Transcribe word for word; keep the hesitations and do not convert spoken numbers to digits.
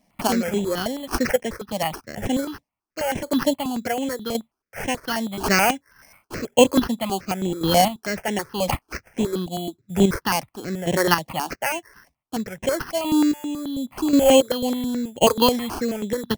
cam real să se căsătorească. Să nu, așa cum suntem împreună de șase ani deja, și oricum suntem o familie, că ăsta mi-a fost feeling-ul din start în relația asta, în proces să țin eu de un orgoliu și un gând pe